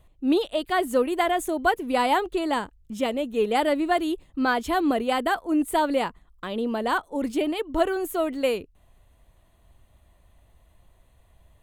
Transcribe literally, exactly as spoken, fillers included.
मी एका जोडीदारासोबत व्यायाम केला ज्याने गेल्या रविवारी माझ्या मर्यादा उंचावल्या आणि मला ऊर्जेने भरून सोडले.